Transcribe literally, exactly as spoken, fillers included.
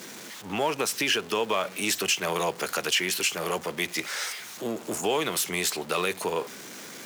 Možda stiže doba istočne Europe, kada će istočna Europa biti u, u vojnom smislu daleko